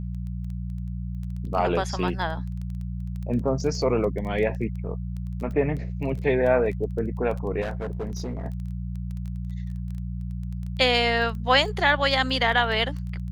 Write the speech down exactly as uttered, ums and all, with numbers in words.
Y no Vale, pasó más sí. nada. Entonces, sobre lo que me habías dicho, ¿no tienes mucha idea de qué película podrías ver tú en cine? Eh, voy a entrar, voy a mirar a ver